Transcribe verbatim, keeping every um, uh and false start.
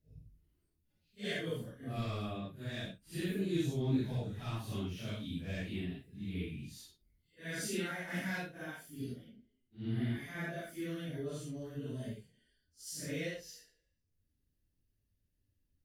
Yeah, go for it. Uh, that Tiffany is the one that called the cops on Chucky back in the eighties. Yeah, see, I, I had that feeling. Mm-hmm. I had that feeling. I wasn't willing to, like, say it.